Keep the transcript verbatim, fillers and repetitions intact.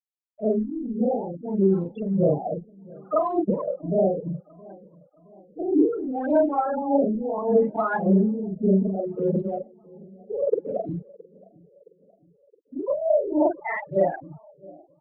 and more things to know. Don't get ready. If you never know if you always find you can do it, look at them.